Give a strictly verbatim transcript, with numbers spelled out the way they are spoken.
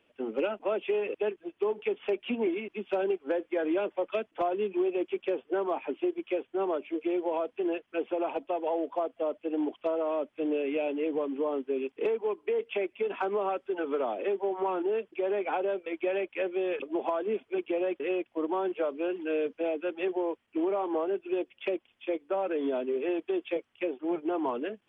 را باشه در دوم که سکینی دیسانی ودگریان فقط تالیل ویده که کس نما حسابی کس نما چونکه ایگو هاتنه مثلا حتی با اوقات هاتنه مختار هاتنه یعنی ایگو امزوان دارید ایگو بی چکین همه هاتنه ورا ایگو مانه گرک عرب گرک او مخالف به گرک ای کرمان جابن پیادم ایگو دورا مانه دوی چک چک دارن یعنی بی چک کس دور نمانه